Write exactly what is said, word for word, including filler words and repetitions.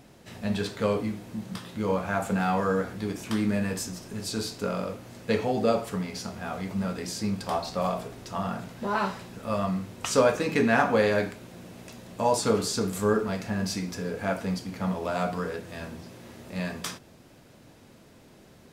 and just go, you go a half an hour, do it three minutes, it's, it's just, uh, they hold up for me somehow, even though they seem tossed off at the time. Wow. Um, so I think in that way I also subvert my tendency to have things become elaborate and, and